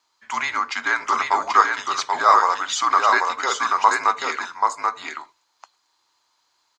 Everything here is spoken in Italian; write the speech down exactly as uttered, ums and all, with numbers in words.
Turino, cedendo alla paura che gli ispirava la persona atletica del masnadiero.